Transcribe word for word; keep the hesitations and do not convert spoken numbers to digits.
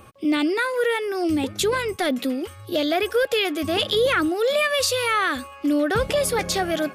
ನನ್ನ ಊರನ್ನು ಮೆಚ್ಚುವಂತದ್ದು ಎಲ್ಲರಿಗೂ ತಿಳಿದಿದೆ ಈ ಅಮೂಲ್ಯ ವಿಷಯ. ನೋಡೋಕೆ ಸ್ವಚ್ಛವಿರುತ್ತೆ,